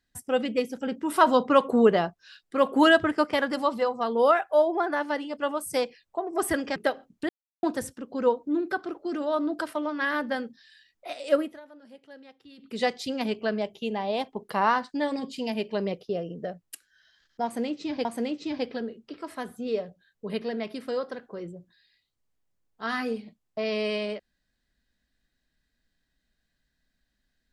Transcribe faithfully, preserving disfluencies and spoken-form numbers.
providência. Eu falei, por favor, procura. Procura porque eu quero devolver o valor ou mandar a varinha para você. Como você não quer... Então, pergunta se procurou. Nunca procurou, nunca falou nada. Eu entrava no Reclame Aqui, porque já tinha Reclame Aqui na época. Não, não tinha Reclame Aqui ainda. Nossa, nem tinha, nossa, nem tinha Reclame... O que, que eu fazia? O Reclame Aqui foi outra coisa. Ai, é...